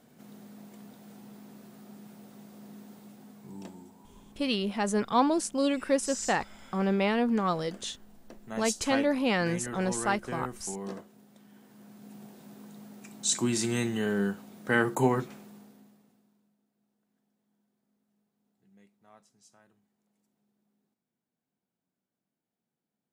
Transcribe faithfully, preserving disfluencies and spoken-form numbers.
Pity has an almost ludicrous effect on a man of knowledge, nice like tender hands on a cyclops. Right for squeezing in your paracord.